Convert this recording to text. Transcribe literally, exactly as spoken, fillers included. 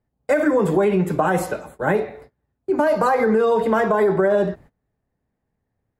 Everyone's waiting to buy stuff, right? You might buy your milk, you might buy your bread.